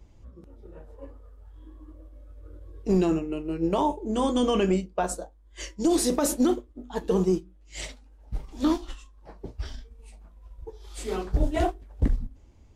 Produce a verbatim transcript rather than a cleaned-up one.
Non, non, non, non, non, non, non, non, ne me dites pas ça. Non, c'est pas... Non, attendez. Non. Tu as un problème?